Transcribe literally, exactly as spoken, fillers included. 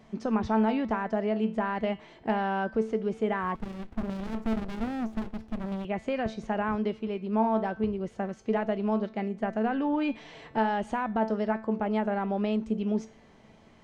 insomma ci hanno aiutato a realizzare uh, queste due serate. Domenica sera ci sarà un defilé di moda, quindi questa sfilata di moda organizzata da lui. Uh, sabato verrà accompagnata da momenti di musica